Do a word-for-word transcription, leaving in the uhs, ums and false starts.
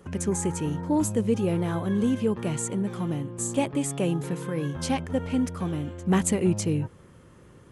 capital city. Pause the video now and leave your guess in the comments. Get this game for free. Check the pinned comment. Mata Utu.